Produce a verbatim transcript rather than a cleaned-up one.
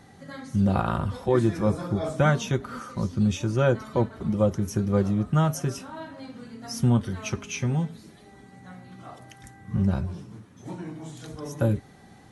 Да, ходит вокруг тачек, вот он исчезает, хоп, два тридцать два девятнадцать, смотрит, что к чему, да, ставит.